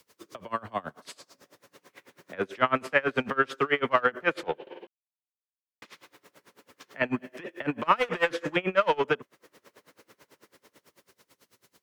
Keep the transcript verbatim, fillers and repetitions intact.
of our hearts. As John says in verse three of our epistle, and, and by this we know that